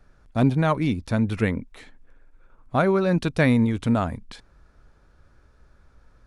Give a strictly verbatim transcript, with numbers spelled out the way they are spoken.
And now eat and drink. I will entertain you tonight."